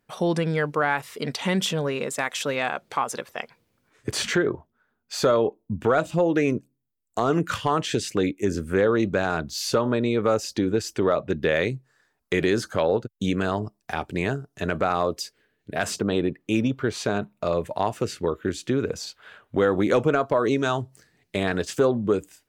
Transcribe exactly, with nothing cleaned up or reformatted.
holding your breath intentionally is actually a positive thing. It's true. So breath holding unconsciously is very bad. So many of us do this throughout the day. It is called email apnea, and about an estimated eighty percent of office workers do this, where we open up our email and it's filled with